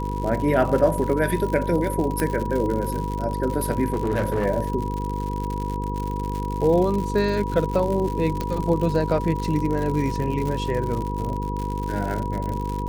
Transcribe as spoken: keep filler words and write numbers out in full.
बाकी आप बताओ, फोटोग्राफी तो करते होगे, फोन से करते होगे वैसे, आजकल तो सभी फोटोग्राफर है यार। फोन से करता हूँ, एक दो फोटोज हैं काफी अच्छी ली थी मैंने अभी रिसेंटली, मैं शेयर करूँगा। हाँ हाँ